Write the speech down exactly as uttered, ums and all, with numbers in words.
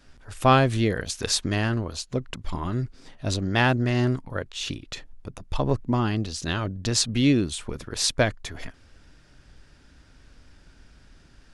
For five years this man was looked upon as a madman or a cheat, but the public mind is now disabused with respect to him.